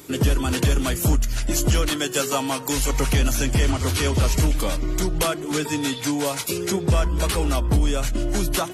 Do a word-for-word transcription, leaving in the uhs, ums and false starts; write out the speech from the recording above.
Nejerma nejerma my foot is Johnny mejaza magunzo toke na senke matokeo utashtuka. Too bad wezi nijua, too bad mpaka unabuya. Who's that